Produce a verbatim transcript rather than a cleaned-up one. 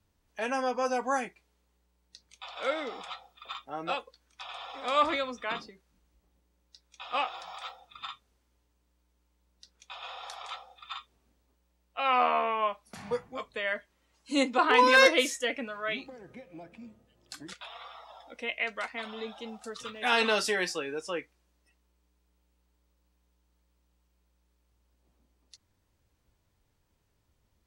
And I'm about to break. Oh. Um, oh. Oh, he almost got you. Oh. Oh. What, what? Up there. Behind what? the other haystack in the right. You better get lucky. Okay, Abraham Lincoln impersonator. I know, seriously. That's like...